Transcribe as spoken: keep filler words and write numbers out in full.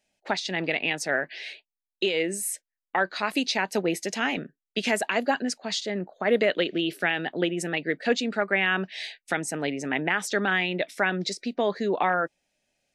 question I'm going to answer is, are coffee chats a waste of time? Because I've gotten this question quite a bit lately from ladies in my group coaching program, from some ladies in my mastermind, from just people who are